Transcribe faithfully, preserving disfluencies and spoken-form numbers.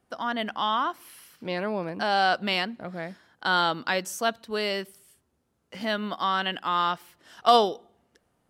the on and off. Man or woman? Uh, man. Okay. Um, I'd slept with him on and off. Oh,